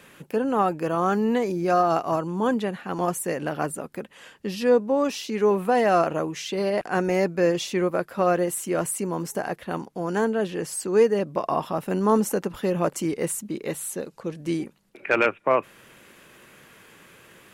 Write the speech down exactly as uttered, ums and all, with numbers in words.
پر ناگران یا آرمانجن حماس لغزا کر. جبو شیروه یا روشه امه به شیروه کار سیاسی مامست اکرم اونن رج سوید با آخافن. مامست تبخیر هاتی اس بی اس کردی. کل اسپاس.